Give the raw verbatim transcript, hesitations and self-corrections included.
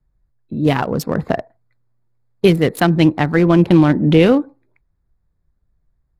yeah, it was worth it. Is it something everyone can learn to do?